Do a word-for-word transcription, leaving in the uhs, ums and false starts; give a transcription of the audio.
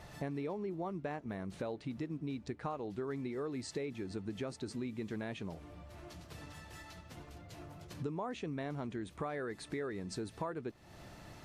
And the only one Batman felt he didn't need to coddle during the early stages of the Justice League International. The Martian Manhunter's prior experience as part of a